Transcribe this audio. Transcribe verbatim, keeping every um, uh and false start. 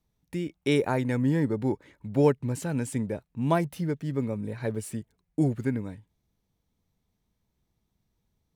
T. ꯑꯦ. ꯑꯥꯏ. ꯅ ꯃꯤꯑꯣꯏꯕꯕꯨ ꯕꯣꯔꯗ ꯃꯁꯥꯟꯅꯁꯤꯡꯗ ꯃꯥꯏꯊꯤꯕ ꯄꯤꯕ ꯉꯝꯂꯦ ꯍꯥꯏꯕꯁꯤ ꯎꯕꯗ ꯅꯨꯡꯉꯥꯏ꯫